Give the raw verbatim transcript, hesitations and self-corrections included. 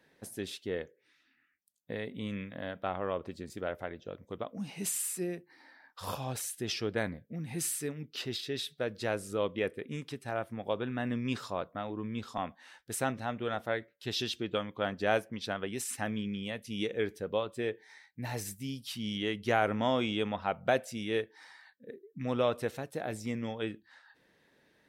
هستش که این به هر حال رابطه جنسی برای فرد ایجاد میکنه و اون حس خواسته شدنه، اون حس، اون کشش و جذابیت، این که طرف مقابل منو میخواد، من او رو میخوام، به سمت هم دو نفر کشش پیدا میکنن، جذب میشن و یه صمیمیتی، یه ارتباط نزدیکی، یه گرمایی، یه محبتی، یه ملاطفت از یه نوع